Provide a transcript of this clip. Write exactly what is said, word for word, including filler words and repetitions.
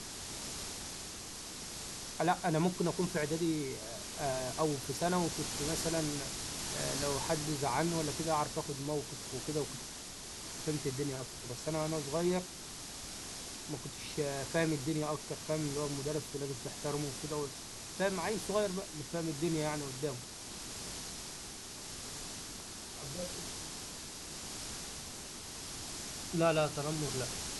لا انا ممكن اكون في اعدادي آه، او في ثانوي، وكنت مثلا آه، لو حد زعلني ولا كده اعرف اخد موقف وكده، وكنت فهمت الدنيا اكتر. بس انا وانا صغير ما كنتش آه، فاهم الدنيا اكتر، فاهم اللي هو المدرس ولازم تحترمه وكده و- فاهم، عيل صغير بقى مش فاهم الدنيا يعني قدامه. لا لا تنمر لا.